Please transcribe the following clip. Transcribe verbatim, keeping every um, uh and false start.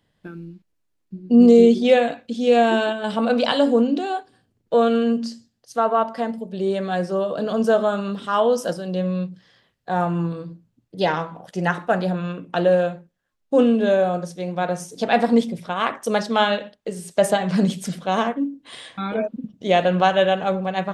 Ähm, Nee, hier, hier haben irgendwie alle Hunde und es war überhaupt kein Problem. Also in unserem Haus, also in dem, ähm, ja, auch die Nachbarn, die haben alle Hunde und deswegen war das, ich habe einfach nicht gefragt. So manchmal ist es besser, einfach nicht zu fragen. ah, Und das, ja, dann war der dann irgendwann einfach